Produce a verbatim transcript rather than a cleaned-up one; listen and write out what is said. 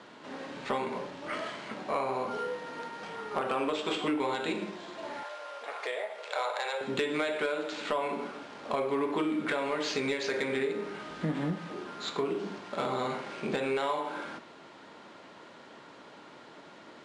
From uh, uh, Don Bosco School, Guwahati. Okay. Uh, and I did my twelfth from uh, Gurukul Grammar Senior Secondary mm-hmm. School. Uh, then now